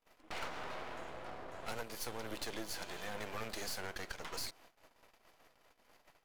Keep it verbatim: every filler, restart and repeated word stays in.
आनंदीचं मन विचलित झालेलं आहे आणि म्हणून ते हे सगळं काही करत बसलं.